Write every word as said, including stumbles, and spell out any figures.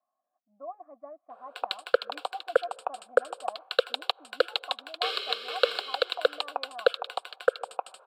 दोन हजार सहाच्या विश्वचषक स्पर्धेनंतर मी टीव्हीवर पाहिलेला सगळ्यात भारी सामना आहे हा.